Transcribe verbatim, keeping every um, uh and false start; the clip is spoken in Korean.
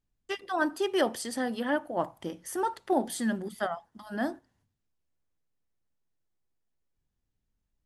일주일 동안 티비 없이 살기 할 것 같아. 스마트폰 없이는 못 살아. 너는?